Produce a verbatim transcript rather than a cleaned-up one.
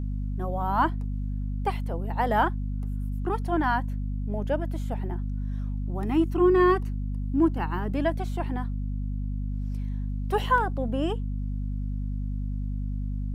نواة تحتوي على بروتونات موجبة الشحنة ونيترونات متعادلة الشحنة، تحاط ب